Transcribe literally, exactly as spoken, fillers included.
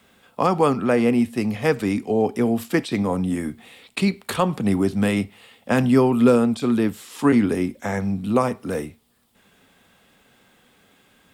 I won't lay anything heavy or ill-fitting on you. Keep company with me, and you'll learn to live freely and lightly.